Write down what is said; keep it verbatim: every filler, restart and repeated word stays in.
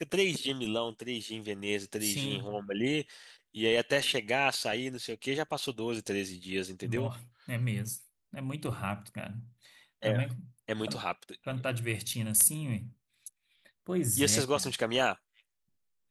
três dias em Milão, três dias em Veneza, três dias em Sim. Roma ali, e aí até chegar, sair, não sei o que, já passou doze, treze dias, entendeu? Nó, é mesmo. É muito rápido, cara. Ainda É, mais é muito quando rápido. quando tá divertindo assim, ué. Pois E é, vocês gostam cara. de caminhar?